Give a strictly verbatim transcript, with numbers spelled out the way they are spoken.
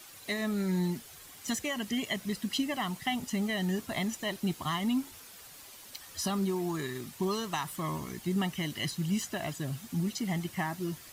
øhm, så sker der det, at hvis du kigger dig omkring, tænker jeg nede på anstalten i Brejning, som jo øh, både var for det, man kaldte asylister, altså multihandicappede,